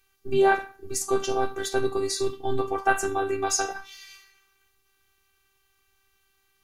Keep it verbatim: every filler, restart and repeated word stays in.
Bihar bizkotxo bat prestatuko dizut ondo portatzen baldin bazara.